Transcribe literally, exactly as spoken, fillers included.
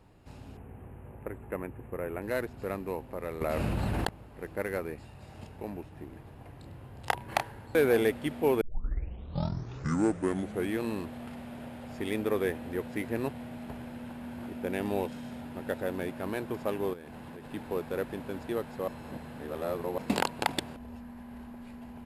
prácticamente fuera del hangar, esperando para la recarga de combustible. Del equipo de vemos ahí un cilindro de, de oxígeno, y tenemos una caja de medicamentos, algo de, de equipo de terapia intensiva que se va a regalar a droga.